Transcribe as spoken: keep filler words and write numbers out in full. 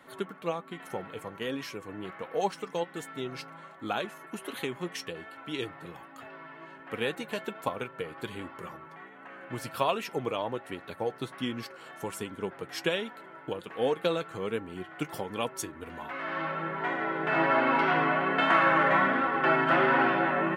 Die Übertragung vom evangelisch reformierten Ostergottesdienst live aus der Kirche Gsteig bei Interlaken. Predigt hat der Pfarrer Peter Hilbrand. Musikalisch umrahmt wird der Gottesdienst von Singgruppe Gsteig und an der Orgel hören wir der Konrad Zimmermann.